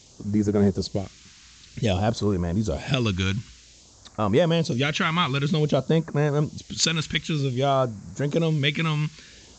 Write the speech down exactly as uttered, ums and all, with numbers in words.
these are gonna hit the spot. Yeah, absolutely, man. These are hella good. Um, yeah, man. So if y'all try them out, let us know what y'all think, man. Send us pictures of y'all drinking them, making them.